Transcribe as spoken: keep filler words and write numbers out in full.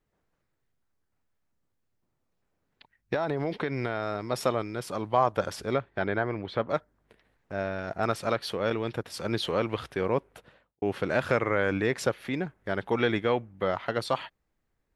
يعني ممكن آه، مثلا نسأل بعض أسئلة، يعني نعمل مسابقة. آه، أنا أسألك سؤال وأنت تسألني سؤال باختيارات، وفي الآخر آه، اللي يكسب فينا، يعني كل اللي يجاوب حاجة صح